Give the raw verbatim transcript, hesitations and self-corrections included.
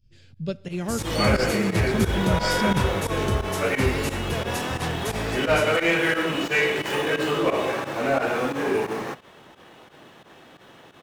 but they are costing the company something.